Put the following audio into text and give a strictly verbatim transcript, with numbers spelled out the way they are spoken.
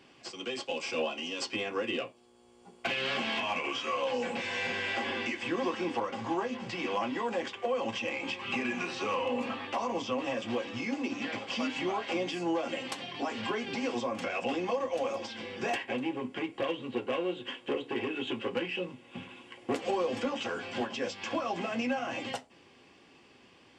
To the baseball show on E S P N Radio. AutoZone. If you're looking for a great deal on your next oil change, get in the zone. AutoZone has what you need to keep your engine running, like great deals on Valvoline motor oils. That and even pay thousands of dollars just to hear this information. With oil filter for just twelve ninety-nine.